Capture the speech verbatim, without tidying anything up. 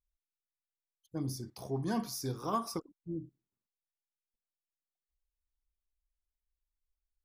Putain, mais c'est trop bien, puis c'est rare ça.